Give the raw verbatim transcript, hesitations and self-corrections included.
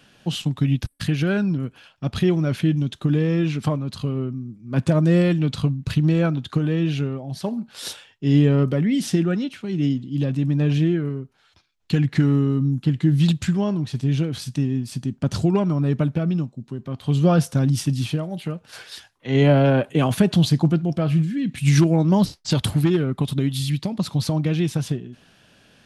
on se sont connus très jeunes. Après, on a fait notre collège, enfin notre maternelle, notre primaire, notre collège euh, ensemble. Et euh, bah, lui, il s'est éloigné, tu vois. Il, est, il a déménagé euh, quelques, quelques villes plus loin. Donc, c'était, c'était, c'était pas trop loin, mais on n'avait pas le permis. Donc, on pouvait pas trop se voir. Et c'était un lycée différent, tu vois. Et, euh, et en fait, on s'est complètement perdu de vue. Et puis, du jour au lendemain, on s'est retrouvés euh, quand on a eu dix-huit ans parce qu'on s'est engagé. Et ça, c'est...